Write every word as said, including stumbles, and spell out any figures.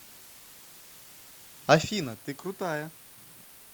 афина ты крутая